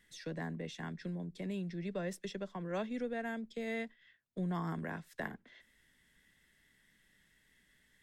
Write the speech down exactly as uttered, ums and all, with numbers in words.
شدن بشم، چون ممکنه اینجوری باعث بشه بخوام راهی رو برم که اونا هم رفتن.